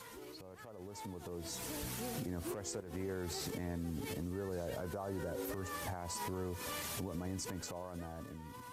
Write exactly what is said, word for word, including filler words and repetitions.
So I try to listen with those, you know, fresh set of ears, and, and really I, I value that first pass through and what my instincts are on that. And